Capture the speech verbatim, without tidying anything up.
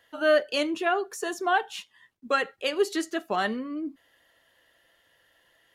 the in-jokes as much, but it was just a fun